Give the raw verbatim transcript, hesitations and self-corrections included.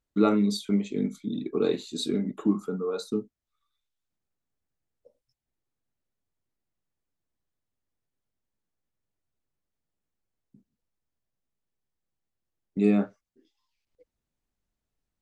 solange es für mich irgendwie, oder ich es irgendwie cool finde, weißt du? Ja,